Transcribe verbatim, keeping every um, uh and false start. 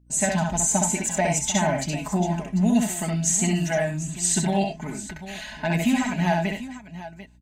set up a Sussex-based charity called Wolfram Syndrome Support Group. And if you haven't heard of it,